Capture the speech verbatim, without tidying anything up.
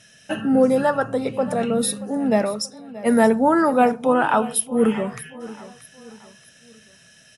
Murió en la batalla contra los húngaros, en algún lugar por Augsburgo.